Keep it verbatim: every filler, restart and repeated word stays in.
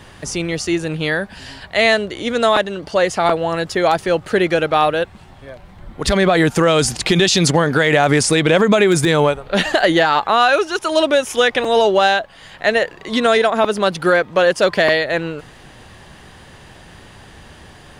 Senior season here, and even though I didn't place how I wanted to, I feel pretty good about it. Yeah. Well, tell me about your throws. The conditions weren't great, obviously, but everybody was dealing with them. yeah, uh, it was just a little bit slick and a little wet, and it, you know, you don't have as much grip, but it's okay. And